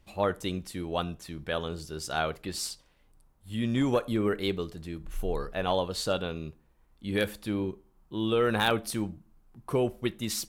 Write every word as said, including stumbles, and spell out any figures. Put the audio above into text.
hard thing to want to balance this out, because you knew what you were able to do before, and all of a sudden you have to learn how to cope with this